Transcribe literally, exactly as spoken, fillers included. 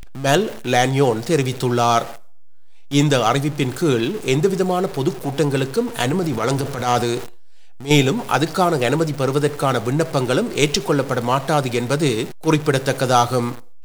மெல் லான்யோன் தெரிவித்துள்ளார். இந்த அறிவிப்பின் கீழ் எந்தவிதமான பொதுக்கூட்டங்களுக்கும் அனுமதி வழங்கப்படாது. மேலும் அதுக்கான அனுமதி பெறுவதற்கான விண்ணப்பங்களும் ஏற்றுக்கொள்ளப்பட மாட்டாது என்பது குறிப்பிடத்தக்கதாகும்.